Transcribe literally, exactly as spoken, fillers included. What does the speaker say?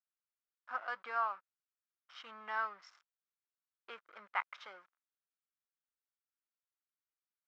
Her odor, she knows, is infectious.